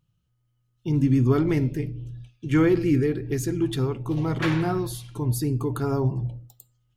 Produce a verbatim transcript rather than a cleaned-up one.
Individualmente, Joe Líder es el luchador con más reinados, con cinco cada uno.